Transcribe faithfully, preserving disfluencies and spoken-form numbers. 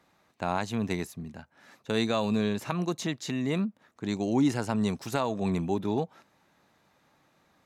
다 하시면 되겠습니다. 저희가 오늘 삼구칠칠 님 그리고 오이사삼 님 구사오공 님 모두